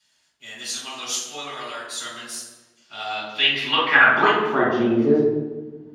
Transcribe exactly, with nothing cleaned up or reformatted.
And this is one of those spoiler alert sermons. Uh, things look kind of bleak for Jesus.